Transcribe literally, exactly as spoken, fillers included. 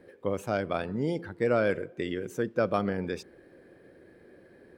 こう裁判にかけられるっていうそういった場面でした。